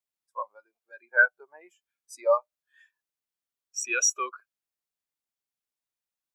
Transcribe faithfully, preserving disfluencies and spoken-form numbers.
Itt van velünk Veri Hertöme is. Szia! Sziasztok!